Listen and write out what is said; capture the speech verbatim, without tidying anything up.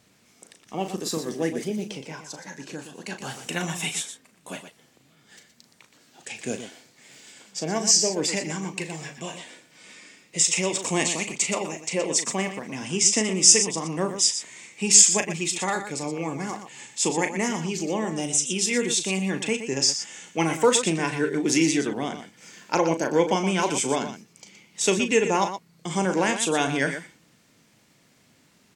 I'm going to put this over his leg, but he may kick out, so I got to be careful. Look out, bud. Get out of my face. Quick. Okay, good. So now this is over his head. Now I'm going to get on that butt. His tail's clenched. I can tell that tail is clamped right now. He's sending me signals. I'm nervous. He's sweating. He's tired because I wore him out. So right now, he's learned that it's easier to stand here and take this. When I first came out here, it was easier to run. I don't want that rope on me. I'll just run. So he did about one hundred laps around here.